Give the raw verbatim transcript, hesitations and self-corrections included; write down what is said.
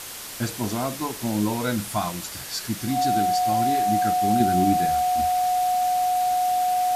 È sposato con Lauren Faust, scrittrice delle storie di cartoni da lui ideate.